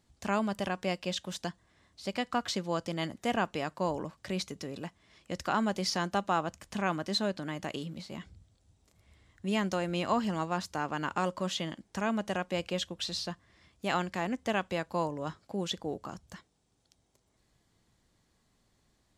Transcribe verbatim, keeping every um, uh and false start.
traumaterapiakeskusta sekä kaksivuotinen terapiakoulu kristityille, jotka ammatissaan tapaavat traumatisoituneita ihmisiä. Vian toimii ohjelman vastaavana Al-Koshin traumaterapiakeskuksessa ja on käynyt terapiakoulua kuusi kuukautta.